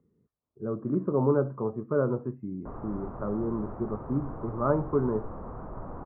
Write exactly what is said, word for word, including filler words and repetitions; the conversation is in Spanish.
la utilizo como una, como si fuera, no sé si, si está bien decirlo así, es mindfulness.